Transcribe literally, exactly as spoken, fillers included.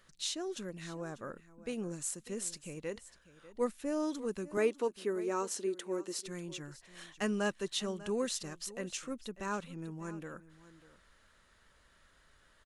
Children, however, being less sophisticated, were filled with a grateful curiosity toward the stranger, and left the chill doorsteps and trooped about him in wonder.